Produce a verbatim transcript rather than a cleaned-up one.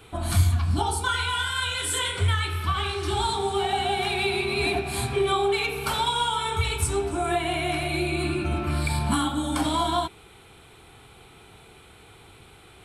Close my eyes and I find a way. No need for me to pray. I will walk.